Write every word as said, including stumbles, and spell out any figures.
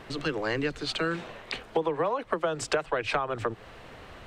Hasn't played a land yet this turn? Well, the relic prevents Deathrite Shaman from